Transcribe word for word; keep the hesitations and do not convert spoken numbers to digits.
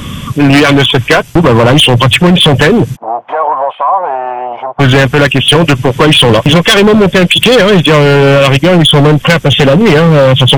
l'U R neuf cent soixante-quatres, ben voilà, ils sont pratiquement une centaine. Bien revanchard, et je me posais un peu la question de pourquoi ils sont là. Ils ont carrément monté un piquet, hein, et dire, euh, à la rigueur, ils sont même prêts à passer la nuit, hein, de toute façon,